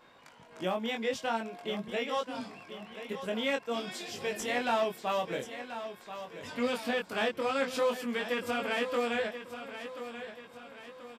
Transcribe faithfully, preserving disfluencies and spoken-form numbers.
Ja, wir haben gestern im Prägarten getrainiert und speziell auf Powerplay. Du hast heute drei Tore geschossen, wird jetzt auch drei Tore